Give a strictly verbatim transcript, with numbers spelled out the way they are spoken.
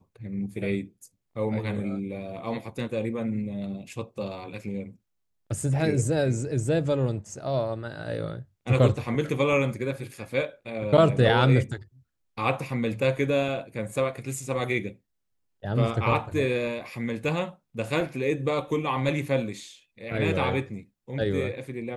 كان في العيد. أول ما كان ايوه. ال- أول ما حطينا تقريبا شطة على الأكل جامد. بس تح- ازاي ال- ازاي ازاي فالورانت، اه ما... ايوه أنا كنت افتكرت. حملت فالورانت كده في الخفاء، آه، افتكرت اللي يا هو عم إيه. افتكرت. قعدت حملتها كده، كانت سبعة، كانت لسه سبعة جيجا. يا عم افتكرت فقعدت خلاص. آه، حملتها، دخلت لقيت بقى كله عمال يفلش، عينيا ايوه ايوه تعبتني، قمت ايوه. قافل اللعبة.